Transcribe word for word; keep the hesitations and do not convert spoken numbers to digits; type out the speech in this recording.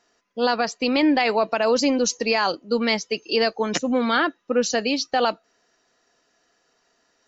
L'abastiment d'aigua per a ús industrial, domèstic i de consum humà procedix de la